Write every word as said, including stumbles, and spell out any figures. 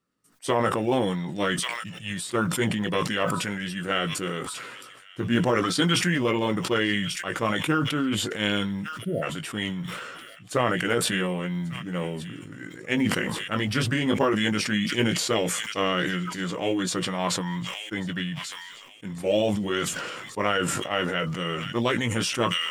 Sonic alone, like, you start thinking about the opportunities you've had to to be a part of this industry, let alone to play iconic characters, and yeah, between Sonic and Ezio and, you know, anything. I mean, just being a part of the industry in itself uh, is, is always such an awesome thing to be involved with. But I've I've had the the lightning has struck